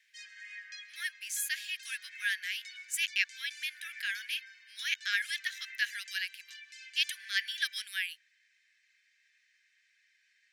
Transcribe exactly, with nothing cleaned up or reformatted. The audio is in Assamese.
মই বিশ্বাসেই কৰিব পৰা নাই যে এপইণ্টমেণ্টৰ কাৰণে মই আৰু এটা সপ্তাহ ৰ'ব লাগিব। এইটো মানি ল'ব নোৱাৰি।